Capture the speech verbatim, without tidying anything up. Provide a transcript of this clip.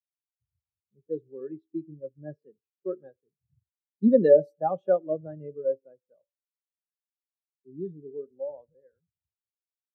He says word, he's speaking of message, short message. Even this, thou shalt love thy neighbor as thyself. He uses the word law there.